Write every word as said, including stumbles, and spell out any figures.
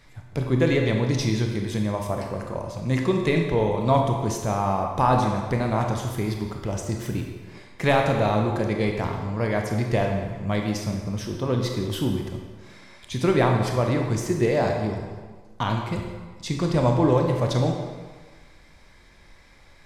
Per cui da lì abbiamo deciso che bisognava fare qualcosa. Nel contempo noto questa pagina appena nata su Facebook, Plastic Free, creata da Luca De Gaetano, un ragazzo di Teramo, mai visto né conosciuto, lo gli scrivo subito. Ci troviamo, dice guarda io ho questa idea, io anche, ci incontriamo a Bologna, facciamo